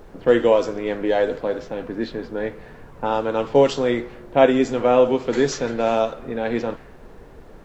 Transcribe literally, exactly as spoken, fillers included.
three guys in the N B A that play the same position as me. Um, and unfortunately, Paddy isn't available for this, and uh, you know he's un